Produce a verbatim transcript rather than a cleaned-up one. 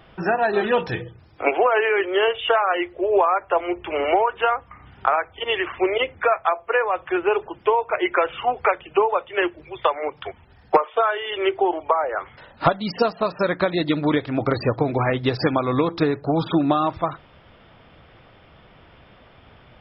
Madhara yoyote? Mvua hiyo nyesha haikuua hata mtu mmoja, lakini ilifunika apre wakezer kutoka ikashuka kidogo, lakini haikugusa mtu. Kwa saa hii niko Rubaya. Hadi sasa serikali ya Jamhuri ya Kidemokrasia ya Kongo haijasema lolote kuhusu maafa.